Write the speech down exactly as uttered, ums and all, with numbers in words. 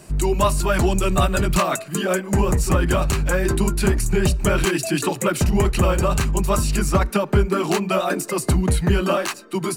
Du machst zwei Runden an einem Tag wie ein Uhrzeiger. Ey, du tickst nicht mehr richtig, doch bleib stur, Kleiner. Und was ich gesagt hab in der Runde eins, das tut mir leid. Du bist